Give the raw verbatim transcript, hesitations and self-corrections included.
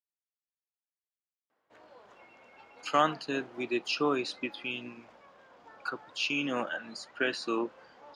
Fronted with a choice between cappuccino and espresso,